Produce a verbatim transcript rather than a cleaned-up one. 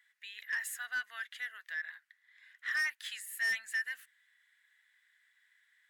بی‌عصا و واکر رو دارن. هر کی زنگ زده